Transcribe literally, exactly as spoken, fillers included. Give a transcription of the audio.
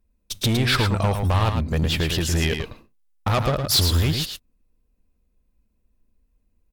Ich gehe schon auch baden, wenn ich welche sehe. Aber so richtig